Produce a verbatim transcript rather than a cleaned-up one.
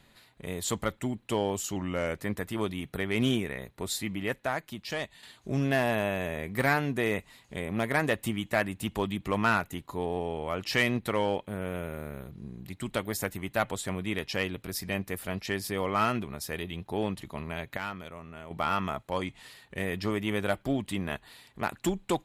eh, soprattutto sul tentativo di prevenire possibili attacchi. C'è un, eh, grande, eh, una grande attività di tipo diplomatico al centro eh, di tutta questa attività, possiamo dire, c'è il presidente francese Hollande, una serie di incontri con Cameron, Obama, poi eh, giovedì vedrà Putin, ma tutto